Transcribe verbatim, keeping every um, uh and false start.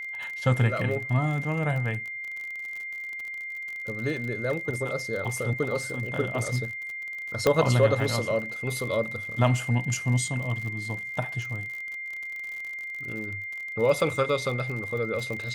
شاطر يا لا كريم، ممكن. انا دماغي رايح بعيد. طب ليه, ليه؟ لا ممكن يكون اصل اسيا، ممكن اصل ممكن اسيا، اصل انت ممكن يكون اصل. اسيا. بس هو خد اقول لك السؤال ده على في حاجه نص اصلا. الارض، في نص الارض ف لا مش في نو- مش في نص الارض بالظبط، تحت شويه. مم. هو اصلا الخريطه اصلا اللي احنا بناخدها دي اصلا تحس